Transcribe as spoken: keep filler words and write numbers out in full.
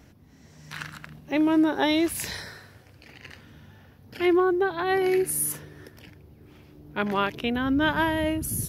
I'm on the ice. I'm on the ice. I'm walking on the ice.